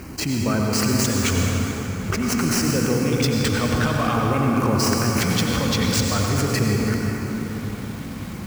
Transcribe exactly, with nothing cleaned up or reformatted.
to Bible Sleep Central. Please consider donating to help cover our running costs and future projects by visiting